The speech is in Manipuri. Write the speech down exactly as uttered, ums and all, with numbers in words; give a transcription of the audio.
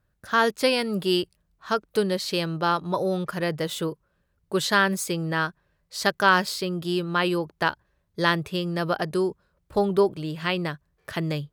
ꯈꯥꯜꯆꯌꯟꯒꯤ ꯍꯛꯇꯨꯅ ꯁꯦꯝꯕ ꯃꯑꯣꯡ ꯈꯔꯗꯁꯨ ꯀꯨꯁꯥꯟꯁꯤꯡꯅ ꯁꯥꯀꯥꯁꯤꯡꯒꯤ ꯃꯥꯢꯌꯣꯛꯇ ꯂꯥꯟꯊꯦꯡꯅꯕ ꯑꯗꯨ ꯐꯣꯡꯗꯣꯛꯂꯤ ꯍꯥꯏꯅ ꯈꯟꯅꯩ꯫